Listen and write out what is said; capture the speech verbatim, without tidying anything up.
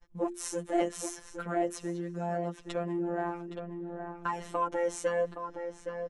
What's this? Cried Svidrigailov, turning around, turning around. I thought I said, thought I said.